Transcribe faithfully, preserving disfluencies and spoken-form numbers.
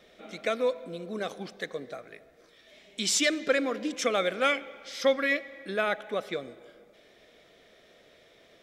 practicado ningún ajuste contable. Y siempre hemos dicho la verdad sobre la actuación.